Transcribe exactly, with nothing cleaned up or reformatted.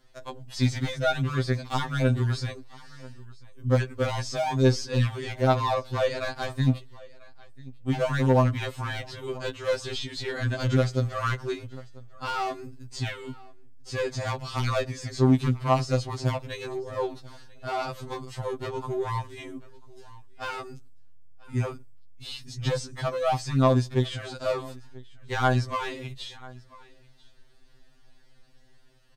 C C B is not endorsing, I'm not endorsing, but but I saw this and it got a lot of play, and I, I think we don't ever want to be afraid to address issues here and address them directly um, to, to to help highlight these things so we can process what's happening in the world uh, from, a, from a biblical worldview. Um, you know, just coming off seeing all these pictures of guys my age.